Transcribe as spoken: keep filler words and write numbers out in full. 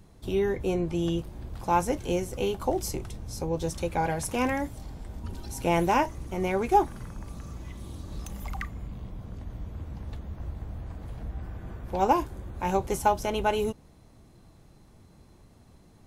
Here in the closet is a cold suit. So we'll just take out our scanner, scan that, and there we go. Voila. I hope this helps anybody who